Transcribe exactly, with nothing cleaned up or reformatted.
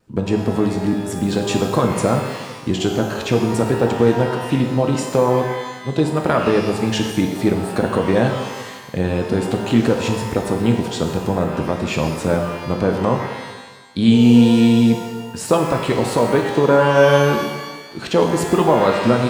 Będziemy powoli zbliżać się do końca. Jeszcze tak chciałbym zapytać, bo jednak Philip Morris to, no to jest naprawdę jedna z większych firm w Krakowie. To jest to kilka tysięcy pracowników, czy tam te ponad dwa tysiące na pewno. I są takie osoby, które chciałyby spróbować. Dla nich